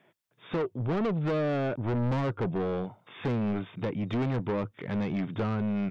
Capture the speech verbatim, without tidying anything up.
So one of the remarkable things that you do in your book and that you've done